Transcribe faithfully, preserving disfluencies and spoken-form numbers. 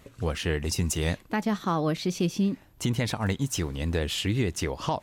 我是林俊杰。大家好，我是谢欣。今天是二零一九年的十月九号，